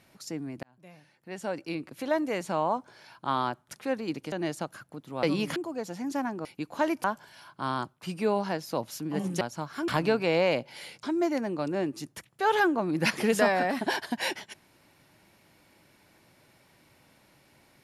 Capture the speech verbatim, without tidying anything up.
복수입니다. 네. 그래서 이 핀란드에서 아, 특별히 이렇게 전에서 갖고 들어와 이 한국에서 생산한 거 이 퀄리티가 아, 비교할 수 없습니다. 음. 진짜 그래서 한 가격에 판매되는 거는 진짜 특별한 겁니다. 그래서 네.